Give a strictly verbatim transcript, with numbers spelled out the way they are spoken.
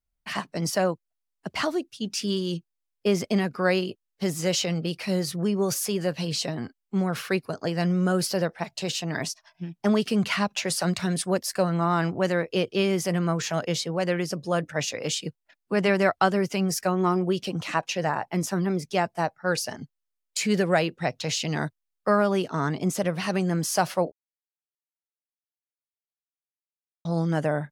happen. So a pelvic P T is in a great position because we will see the patient more frequently than most other practitioners. Mm-hmm. And we can capture sometimes what's going on, whether it is an emotional issue, whether it is a blood pressure issue, whether there are other things going on, we can capture that and sometimes get that person to the right practitioner early on instead of having them suffer a whole nother